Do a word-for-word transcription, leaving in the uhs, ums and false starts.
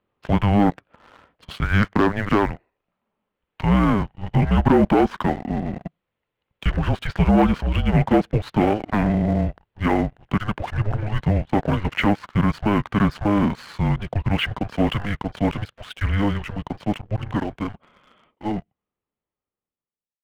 Sledovat, co se děje v právním řádu? To je velmi dobrá otázka. Těch možností sledování je samozřejmě velká spousta. Já tady nepochybně budu mluvit o zákonech zavčas, které jsme, které jsme s několika dalšími kancelářemi, kancelářemi spustili a jehož je můj kancelář odborným garantem.